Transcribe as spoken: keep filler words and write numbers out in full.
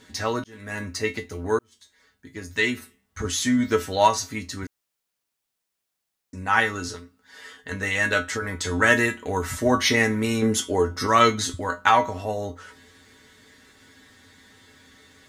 Intelligent men take it the worst because they pursue the philosophy to its nihilism, and they end up turning to Reddit or four chan memes or drugs or alcohol